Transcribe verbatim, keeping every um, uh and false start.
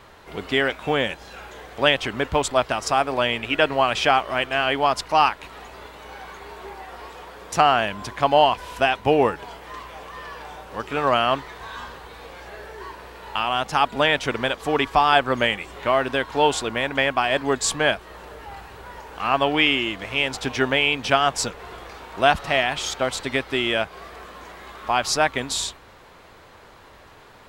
with Garrett Quinn. Blanchard, mid-post left outside the lane. He doesn't want a shot right now. He wants clock. Time to come off that board. Working it around. Out on top, Blanchard, a minute forty-five remaining. Guarded there closely, man-to-man by Edward Smith. On the weave, hands to Jermaine Johnson. Left hash, starts to get the uh, five seconds.